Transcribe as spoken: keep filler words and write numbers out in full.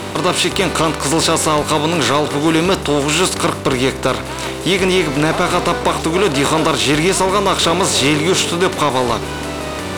Зардап шеккен қант қызылшасы алқабының жалпы көлемі тоғыз жүз қырық бір гектар. Егін егіп нәпақа таппақ түгілі диқандар жерге салған ақшамыз желге ұшты деп хабарлады.